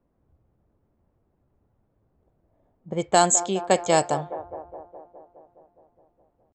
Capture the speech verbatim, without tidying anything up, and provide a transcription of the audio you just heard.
Британские котята.